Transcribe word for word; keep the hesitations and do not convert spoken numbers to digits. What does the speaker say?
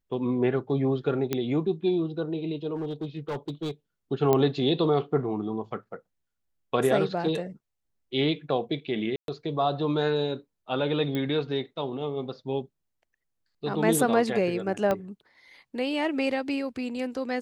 तो मेरे को यूज करने के लिए, यूट्यूब के यूज करने के लिए, चलो मुझे किसी टॉपिक पे कुछ नॉलेज चाहिए तो मैं उस पर ढूंढ लूंगा फटफट। पर यार सही उसके बात है। एक टॉपिक के लिए उसके बाद जो मैं अलग अलग वीडियोस देखता हूँ ना मैं, बस वो। तो हाँ तुम मैं ही बताओ समझ कैसे गई करना चाहिए। मतलब। नहीं यार, मेरा भी ओपिनियन तो मैं